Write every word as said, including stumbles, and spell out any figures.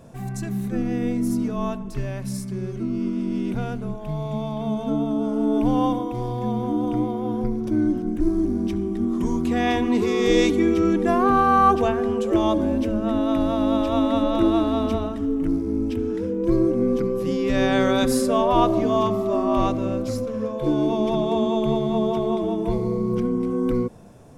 To face your destiny alone. Who can hear you now, Andromeda? The heiress of your father's throne.